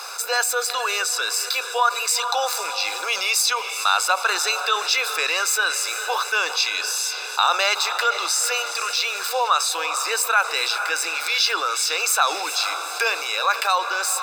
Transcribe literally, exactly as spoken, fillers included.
dessas doenças, que podem se confundir no início, mas apresentam diferenças importantes. A médica do Centro de Informações Estratégicas em Vigilância em Saúde, Daniela Caldas,